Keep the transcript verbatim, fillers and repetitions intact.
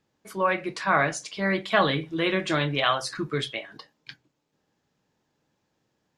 Floyd guitarist Kerry Kelly later joined the Alice Cooper's band.